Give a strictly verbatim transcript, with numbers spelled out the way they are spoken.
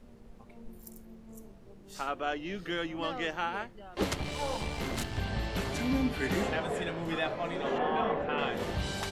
How about you, girl? You want to get high? Tell me I'm pretty. I haven't seen a movie that funny in a long time.